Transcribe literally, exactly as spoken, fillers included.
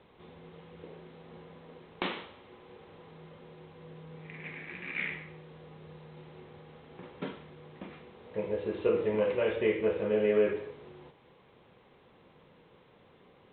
I think this is something that most people are familiar with.